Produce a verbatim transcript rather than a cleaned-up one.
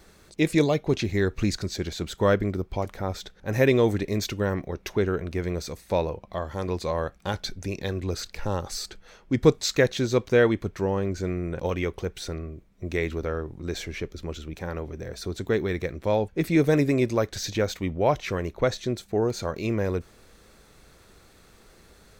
If you like what you hear, please consider subscribing to the podcast and heading over to Instagram or Twitter and giving us a follow. Our handles are at The Endless Cast. We put sketches up there, we put drawings and audio clips and engage with our listenership as much as we can over there. So it's a great way to get involved. If you have anything you'd like to suggest we watch or any questions for us, our email address